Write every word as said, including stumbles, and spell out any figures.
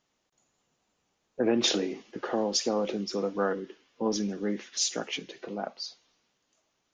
Eventually, the coral skeletons or the road, causing the reef structure to collapse.